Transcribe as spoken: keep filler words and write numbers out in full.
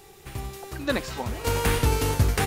in the next one.